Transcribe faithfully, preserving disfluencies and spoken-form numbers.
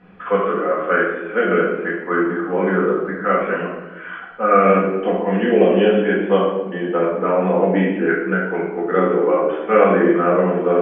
fotografije koju bih volio da prikažem tokom jula mjeseca i da, da ono obiđe nekoliko gradova Australije i naravno da